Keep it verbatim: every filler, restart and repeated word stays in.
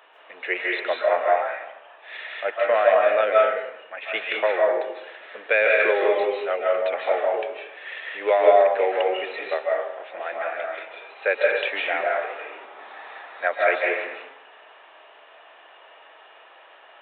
when dreams gone by. I cry alone, my feet cold, from bare floors no one to hold. You are the golden whisper of my night, said too loudly. Now take it.